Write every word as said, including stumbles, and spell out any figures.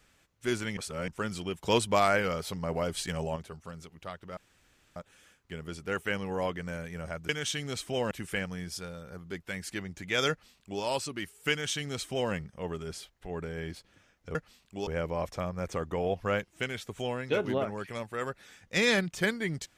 visiting uh, friends who live close by. Uh, some of my wife's, you know, long-term friends that we talked about. Uh, going to visit their family. We're all going to, you know, have the, finishing this flooring. Two families uh, have a big Thanksgiving together. We'll also be finishing this flooring over this four days. We'll have off, Tom. That's our goal, right? Finish the flooring Good that we've luck. been working on forever. And tending